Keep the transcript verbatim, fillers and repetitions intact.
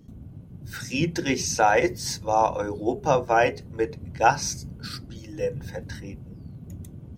Friedrich Seitz war europaweit mit Gastspielen vertreten.